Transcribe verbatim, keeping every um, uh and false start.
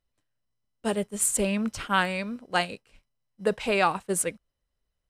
But at the same time, like, the payoff is like